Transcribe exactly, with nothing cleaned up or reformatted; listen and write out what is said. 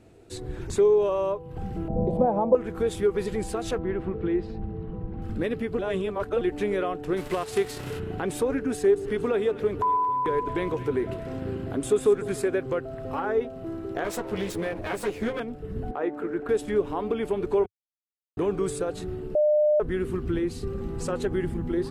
So uh, it's my humble request, you're visiting such a beautiful place. Many people are here littering around, throwing plastics. I'm sorry to say, people are here throwing at the bank of the lake. I'm so sorry to say that, but I, as a policeman, as a human, I request you humbly from the core, don't do such a beautiful place, such a beautiful place.